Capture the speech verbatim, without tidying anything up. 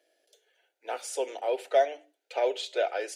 Nach Sonnenaufgang taut der Eisberg